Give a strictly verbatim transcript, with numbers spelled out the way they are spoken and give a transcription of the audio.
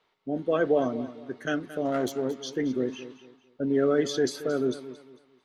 One by one, the campfires were extinguished, and the oasis fell as